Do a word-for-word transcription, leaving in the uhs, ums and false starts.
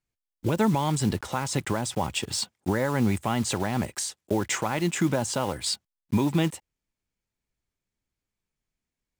Whether mom's into classic dress watches, rare and refined ceramics, or tried and true bestsellers, Movement